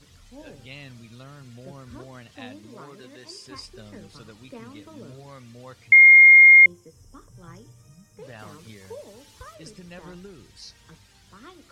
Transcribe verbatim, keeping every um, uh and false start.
Cool. Again, we learn more and more and add more to this system so that we can get below. more and more con- the spotlight down here cool is to never lose.